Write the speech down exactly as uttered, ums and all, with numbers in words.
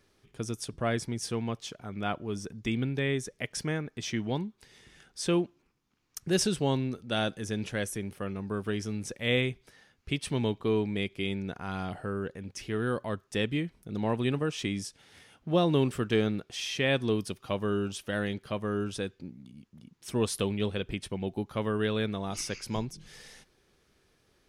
because it surprised me so much, and that was Demon Days X-Men issue one. So this is one that is interesting for a number of reasons. A, Peach Momoko making uh, her interior art debut in the Marvel Universe. She's well known for doing shed loads of covers, variant covers. It, throw a stone, you'll hit a Peach Momoko cover really in the last six months.